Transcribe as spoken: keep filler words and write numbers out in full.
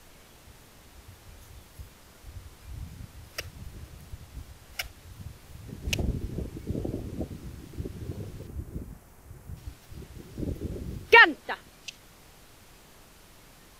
Canta!